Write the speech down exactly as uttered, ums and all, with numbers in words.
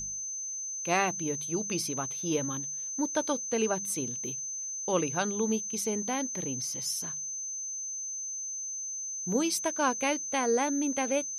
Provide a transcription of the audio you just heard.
Kääpiöt jupisivat hieman, mutta tottelivat silti. Olihan Lumikki sentään prinsessa. Muistakaa käyttää lämmintä vettä,